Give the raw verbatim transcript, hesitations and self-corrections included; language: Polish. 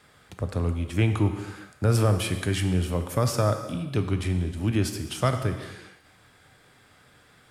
Patologii dźwięku. Nazywam się Kazimierz Walkwasa i do godziny dwudziestej czwartej